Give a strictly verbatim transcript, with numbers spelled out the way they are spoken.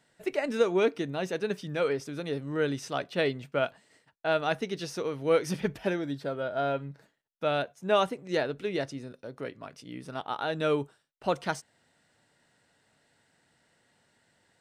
I think it ended up working nice. I don't know if you noticed, there was only a really slight change, but um, I think it just sort of works a bit better with each other. Um, but no, I think, yeah, the Blue Yeti is a great mic to use. And I, I know podcast